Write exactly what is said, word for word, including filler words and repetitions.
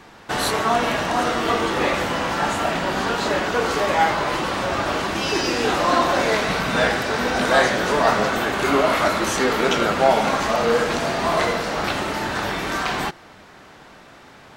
كل واحد بيصير رجله بعض.